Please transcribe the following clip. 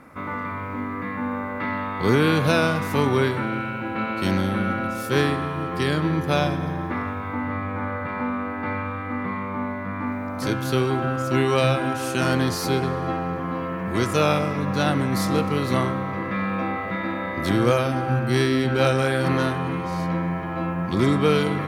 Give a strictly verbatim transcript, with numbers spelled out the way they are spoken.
We're half awake in a fake empire, tiptoe through our shiny city with our diamond slippers on, do our gay ballet nights, bluebird